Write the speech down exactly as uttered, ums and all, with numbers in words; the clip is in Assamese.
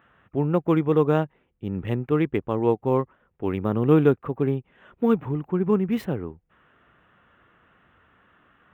পূৰ্ণ কৰিব লগা ইনভেণ্টৰী পেপাৰৱৰ্কৰ পৰিমাণলৈ লক্ষ্য কৰি মই ভুল কৰিব নিবিচাৰোঁ।